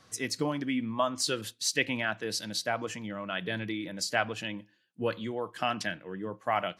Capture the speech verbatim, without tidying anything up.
It's going to be months of sticking at this and establishing your own identity and establishing what your content or your product